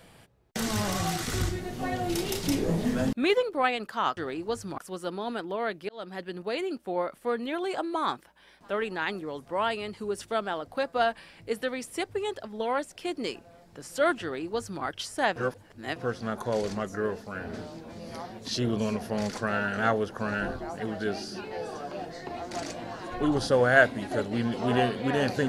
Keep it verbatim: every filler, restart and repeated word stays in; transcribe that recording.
Meeting Brian Cox was was a moment Laura Gillum had been waiting for for nearly a month. thirty-nine-year-old Brian, who is from Aliquippa, is the recipient of Laura's kidney. The surgery was March seventh. The person I called was my girlfriend. She was on the phone crying. I was crying. It was just, we were so happy because we we didn't we didn't think